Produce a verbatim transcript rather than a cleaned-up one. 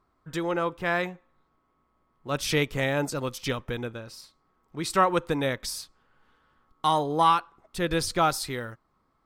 doing okay? Let's shake hands and let's jump into this. We start with the Knicks. A lot to discuss here.